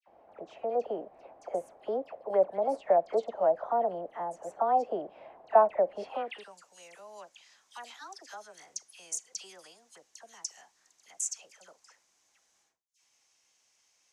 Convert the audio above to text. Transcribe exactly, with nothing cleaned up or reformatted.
opportunity to speak with Minister of Digital Economy and Society, Doctor Peter Dudong-Kulirot, on how the government is dealing with the matter. Let's take a look.